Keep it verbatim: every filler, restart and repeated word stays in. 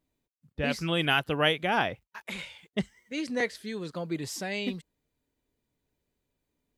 Definitely these, not the right guy. I, these next few is gonna be the same.